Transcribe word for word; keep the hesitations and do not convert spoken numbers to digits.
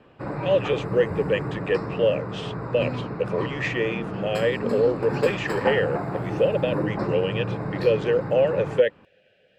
I'll just break the bank to get plugs. But before you shave, hide, or replace your hair, have you thought about regrowing it? Because there are effects